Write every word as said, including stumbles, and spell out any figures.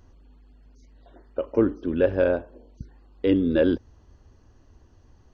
فقلت لها إن